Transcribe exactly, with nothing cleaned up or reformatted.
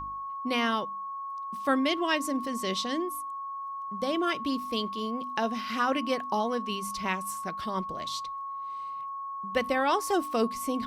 Now, for midwives and physicians, they might be thinking of how to get all of these tasks accomplished. But they're also focusing